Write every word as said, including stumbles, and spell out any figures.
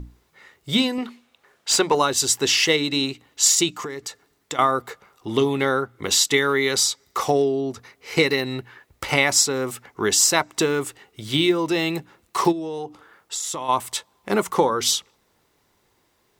Yin symbolizes the shady, secret, dark, lunar, mysterious, cold, hidden, passive, receptive, yielding, cool, soft, and of course,